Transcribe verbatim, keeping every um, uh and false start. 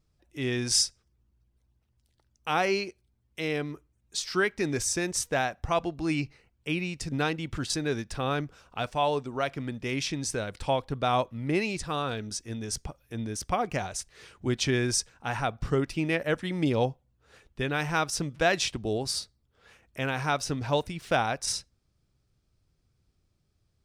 is I am strict in the sense that probably eighty to ninety percent of the time I follow the recommendations that I've talked about many times in this in this podcast, which is I have protein at every meal, then I have some vegetables, and I have some healthy fats.